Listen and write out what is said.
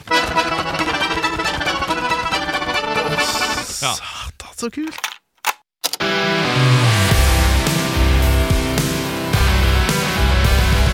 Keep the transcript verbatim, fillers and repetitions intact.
Ja. Satan, så kult.